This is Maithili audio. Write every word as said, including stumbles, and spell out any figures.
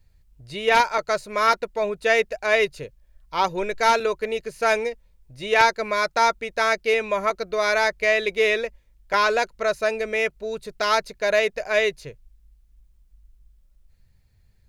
जिया अकस्मात पहुँचैत अछि आ हुनका लोकनिक सङ्ग जियाक माता पिताकेँ महक द्वारा कयल गेल कालक प्रसङ्गमे पूछताछ करैत अछि।